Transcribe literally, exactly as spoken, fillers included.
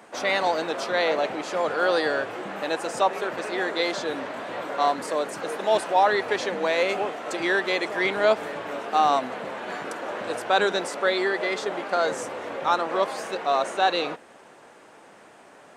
channel in the tray like we showed earlier, and it's a subsurface irrigation. Um, so it's, it's the most water efficient way to irrigate a green roof. Um, it's better than spray irrigation because on a roof uh, setting,